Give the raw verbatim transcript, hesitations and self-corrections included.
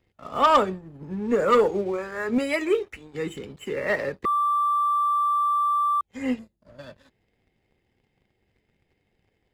Oh, não, é meia limpinha, gente, é...